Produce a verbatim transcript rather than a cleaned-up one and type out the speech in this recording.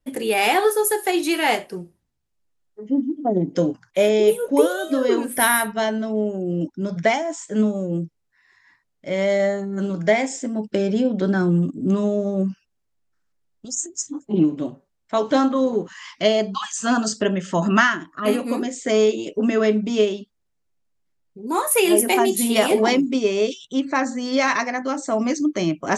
entre elas ou você fez direto? Pronto. É, Meu quando eu Deus! estava no, no, dez, no, é, no décimo período, não, no, no sexto período, faltando é, dois anos para me formar, aí eu Uhum. comecei o meu M B A. Nossa, e eles Aí eu fazia o permitiram? M B A e fazia a graduação ao mesmo tempo.